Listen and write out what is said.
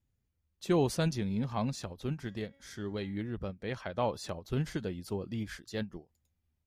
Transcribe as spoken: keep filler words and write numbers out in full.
旧三井银行小樽支店是位于日本北海道小樽市的一座历史建筑。